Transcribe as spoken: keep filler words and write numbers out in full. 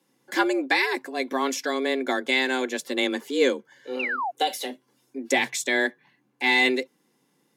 coming back, like Braun Strowman, Gargano, just to name a few. Mm, Dexter. Dexter. And